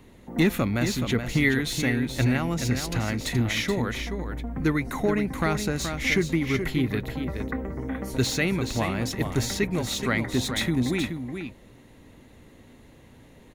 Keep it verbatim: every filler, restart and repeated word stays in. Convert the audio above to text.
If a message appears saying analysis time too short, the recording process should be repeated. The same applies if the signal strength is too weak.